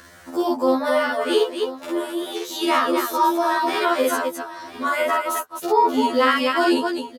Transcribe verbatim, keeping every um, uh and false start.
गोगोमावरी किराहरू सब मेरो रहेछ मलाई त कस्तो घिन लाग्यो नि